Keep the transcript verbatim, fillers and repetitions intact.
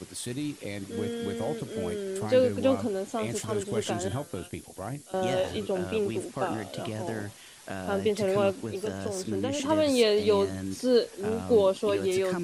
with the city and with with AltaPoint, trying to uh, answer those questions and help those people, right? Yeah, uh, we've partnered together. 它变成另外一个众生，但是他们也有自，如果说也有